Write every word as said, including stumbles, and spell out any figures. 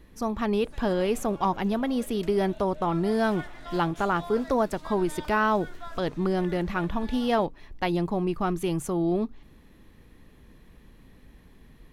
กระทรวงพาณิชย์เผยส่งออกอัญมณีสี่เดือนโตต่อเนื่องหลังตลาดฟื้นตัวจากโควิด สิบเก้า เปิดเมืองเดินทางท่องเที่ยวแต่ยังคงมีความเสี่ยงสูง